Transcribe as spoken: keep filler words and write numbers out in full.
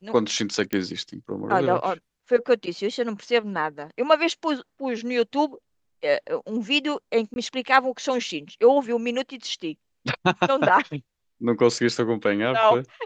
Não- Quantos cintos é que existem, por amor de Olha, Deus? olha, foi o que eu disse, isso eu não percebo nada. Eu uma vez pus, pus no YouTube eh, um vídeo em que me explicavam o que são os cintos. Eu ouvi um minuto e desisti. Não dá. Não conseguiste acompanhar, Não, foi?